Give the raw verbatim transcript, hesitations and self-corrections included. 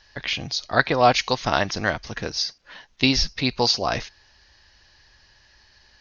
Directions, archaeological finds and replicas. These people's life.